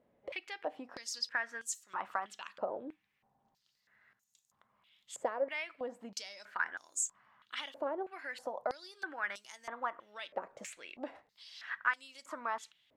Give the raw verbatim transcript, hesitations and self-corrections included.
Picked up a few Christmas presents for my friends back home. Saturday was the day of finals. I had a final rehearsal early in the morning and then went right back to sleep. I needed some rest